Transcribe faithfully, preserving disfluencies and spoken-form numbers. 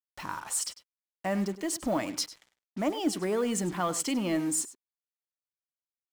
passed. And at this point, many Israelis and Palestinians